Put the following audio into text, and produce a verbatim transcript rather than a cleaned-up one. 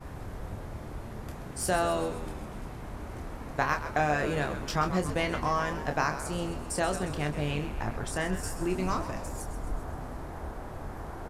So, back, uh, you know, Trump has been on a vaccine salesman campaign ever since leaving office.